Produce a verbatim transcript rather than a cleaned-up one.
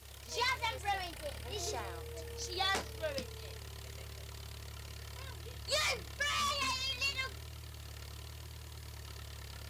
She hasn't ruined it. Shout. She has ruined it. You bring it, you little...